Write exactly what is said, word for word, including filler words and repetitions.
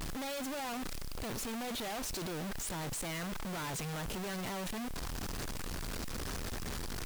May as well. Don't see much else to do, sighed Sam, rising like a young elephant.